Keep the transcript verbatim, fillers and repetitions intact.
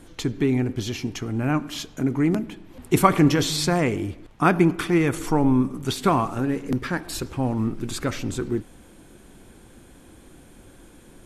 to being in a position to announce an agreement. If I can just say, I've been clear from the start, and it impacts upon the discussions that we're